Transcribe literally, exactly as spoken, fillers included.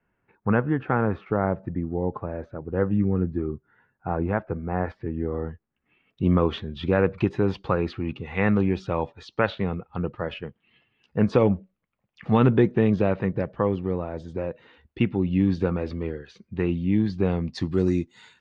Whenever you're trying to strive to be world class at whatever you want to do, uh, you have to master your emotions. You got to get to this place where you can handle yourself, especially on, under pressure. And so one of the big things that I think that pros realize is that people use them as mirrors. They use them to really